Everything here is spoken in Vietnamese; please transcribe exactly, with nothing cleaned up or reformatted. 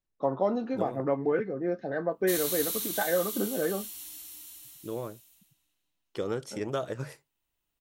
Còn có những cái bản hợp đồng mới kiểu như thằng Mbappé nó về nó có chịu chạy đâu, nó cứ đứng ở đấy thôi. Đúng rồi, kiểu nó chiến đợi thôi.